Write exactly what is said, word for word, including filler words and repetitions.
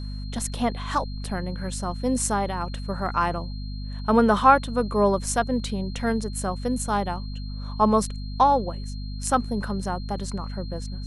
just can't help turning herself inside out for her idol. And when the heart of a girl of seventeen turns itself inside out, almost always something comes out that is not her business.